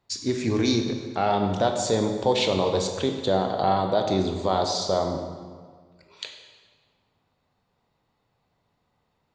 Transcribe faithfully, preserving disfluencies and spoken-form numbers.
If you read um, that same portion of the scripture, uh, that is verse um,